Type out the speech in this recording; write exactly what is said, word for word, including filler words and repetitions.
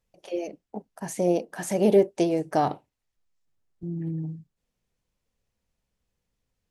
けを稼い、稼げるっていうか、うん、